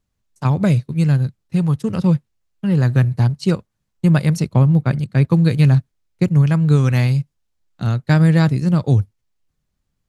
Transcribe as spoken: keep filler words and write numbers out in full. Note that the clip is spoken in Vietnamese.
sáu bảy cũng như là thêm một chút nữa thôi. Có thể là gần tám triệu. Nhưng mà em sẽ có một cái những cái công nghệ như là kết nối năm G này, ờ, camera thì rất là ổn.